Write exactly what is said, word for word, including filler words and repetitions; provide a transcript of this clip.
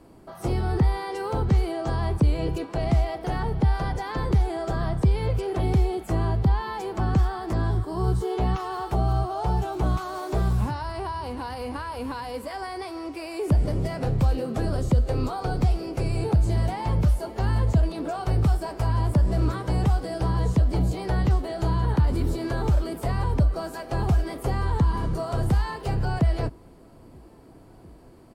Зелененький, за тебе полюбила, що ти молоденький. Очерет, висока, чорні брови козака. За те мати родила, щоб дівчина любила. А дівчина горлиця, до козака горнеться. А козак, як орел,